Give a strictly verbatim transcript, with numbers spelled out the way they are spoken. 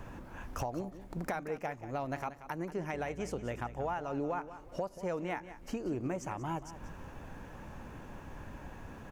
ของการบริการของเรานะครับอันนั้นคือไฮไลท์ที่สุดเลยครับเพราะว่าเรารู้ว่าโฮสเทลเนี่ยที่อื่นไม่สามารถ